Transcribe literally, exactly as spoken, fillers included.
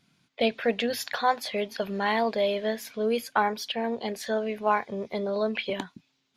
They produced concerts of Miles Davis, Louis Armstrong and Sylvie Vartan in Olympia.